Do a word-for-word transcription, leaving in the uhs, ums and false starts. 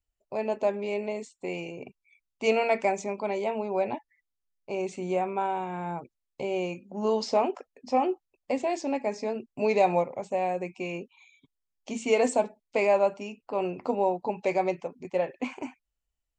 Bueno, también este tiene una canción con ella muy buena, eh, se llama eh, Glue Song. Song. Esa es una canción muy de amor, o sea, de que quisiera estar pegado a ti con, como con pegamento, literal.